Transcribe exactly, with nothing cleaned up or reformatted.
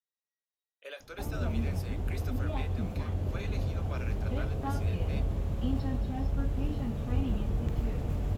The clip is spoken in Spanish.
El actor estadounidense Christopher Bethune fue elegido para retratar al presidente.